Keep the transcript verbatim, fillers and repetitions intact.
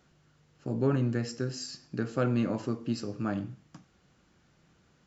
For bond investors, the fund may offer peace of mind.